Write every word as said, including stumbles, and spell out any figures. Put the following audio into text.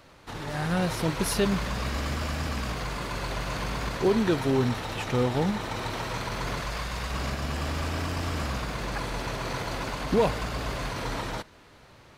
Ja, ist so ein bisschen ungewohnt, die Steuerung. Wow.